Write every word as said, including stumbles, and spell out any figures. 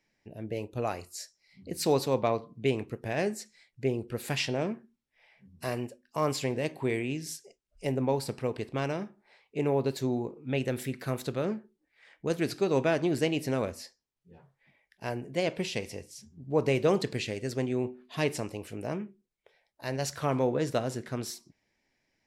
and being polite. It's also about being prepared, being professional, and answering their queries in the most appropriate manner in order to make them feel comfortable. Whether it's good or bad news, they need to know it. Yeah. And they appreciate it. What they don't appreciate is when you hide something from them. And as karma always does, it comes